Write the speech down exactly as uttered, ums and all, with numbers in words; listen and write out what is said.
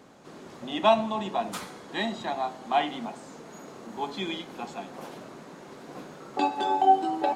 にばん乗り場に電車が参ります。ご注意ください。